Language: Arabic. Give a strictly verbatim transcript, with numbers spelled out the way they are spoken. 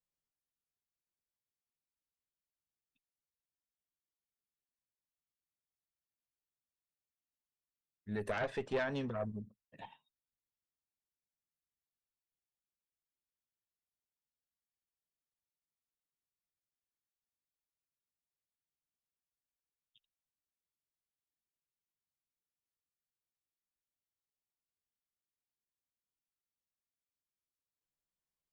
اللي اتعافت يعني بعد.